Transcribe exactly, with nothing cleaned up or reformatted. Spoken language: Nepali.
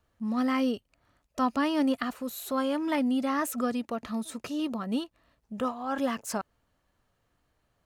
मलाई तपाईँ अनि आफू स्वयंलाई निराश गरिपठाउँछु कि भनी डर लाग्छ।